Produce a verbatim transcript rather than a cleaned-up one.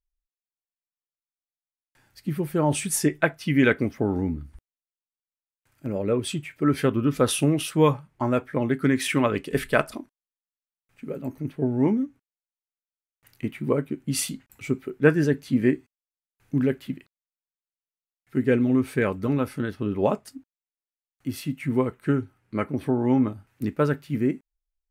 Ce qu'il faut faire ensuite, c'est activer la control room. Alors là aussi, tu peux le faire de deux façons, soit en appelant les connexions avec F quatre. Tu vas dans Control Room, et tu vois que ici, je peux la désactiver ou l'activer. Tu peux également le faire dans la fenêtre de droite. Ici, tu vois que ma Control Room n'est pas activée.